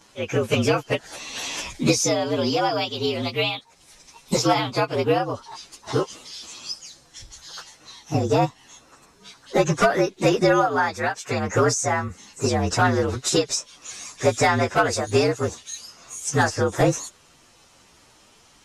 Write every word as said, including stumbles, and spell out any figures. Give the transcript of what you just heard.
to cool things off, but this uh, little yellow agate here in the ground, just lay on top of the gravel. Oop. There we go. They can probably, they, they're a lot larger upstream, of course. Um, these are only tiny little chips, but um, they polish up beautifully. It's a nice little piece.